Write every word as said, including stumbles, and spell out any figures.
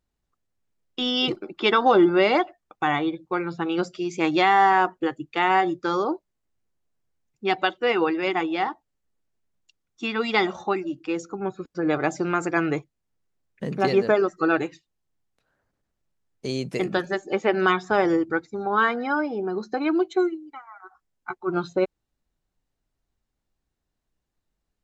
Y quiero volver para ir con los amigos que hice allá, platicar y todo. Y aparte de volver allá, quiero ir al Holi, que es como su celebración más grande, la fiesta Entiendo. de los colores. Y te, Entonces es en marzo del próximo año y me gustaría mucho ir a, a conocer